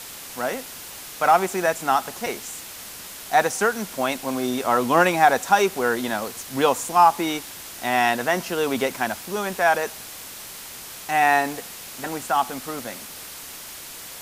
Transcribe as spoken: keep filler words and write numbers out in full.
right? But obviously that's not the case. At a certain point, when we are learning how to type, where you know it's real sloppy, and eventually we get kind of fluent at it, and then we stop improving.